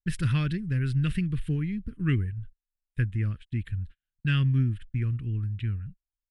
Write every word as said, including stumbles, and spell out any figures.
"Mister Harding, there is nothing before you but ruin," said the Archdeacon, now moved beyond all endurance.